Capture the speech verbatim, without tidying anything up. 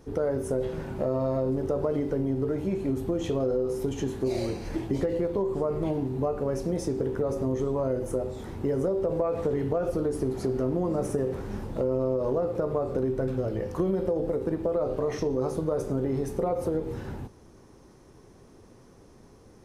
Питается э, метаболитами других и устойчиво существует. И как итог, в одном баковой смеси прекрасно уживаются и азотобактер, и бациллус, и псевдомонасы, э, лактобактер и так далее. Кроме того, препарат прошел государственную регистрацию.